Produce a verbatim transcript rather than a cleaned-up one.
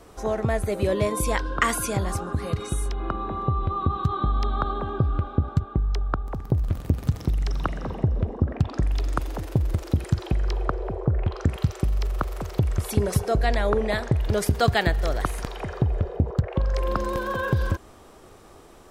Formas de violencia hacia las mujeres. Si nos tocan a una, nos tocan a todas.